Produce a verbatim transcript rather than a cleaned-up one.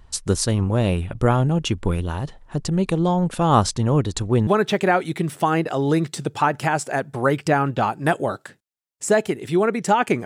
The same way, a brown Ojibwe lad had to make a long fast in order to win. Want to check it out? You can find a link to the podcast at breakdown dot network. Second, if you want to be talking